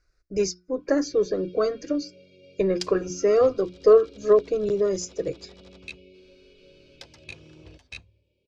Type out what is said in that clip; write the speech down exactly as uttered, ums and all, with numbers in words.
Disputa sus encuentros en el Coliseo Doctor Roque Nido Estrella.